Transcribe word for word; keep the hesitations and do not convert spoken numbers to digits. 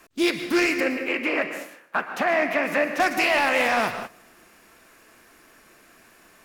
You bleeding idiots! A tank has entered the area!